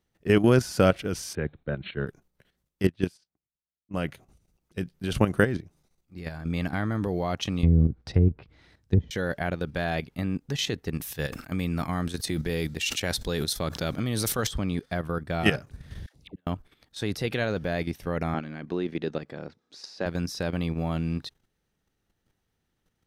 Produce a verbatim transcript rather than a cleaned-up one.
It was such a sick bench shirt. It just, like, it just went crazy. Yeah, I mean, I remember watching you take the shirt out of the bag, and the shit didn't fit. I mean, the arms are too big, the chest plate was fucked up. I mean, it was the first one you ever got. Yeah. You know? So you take it out of the bag, you throw it on, and I believe you did like a seven seventy-one.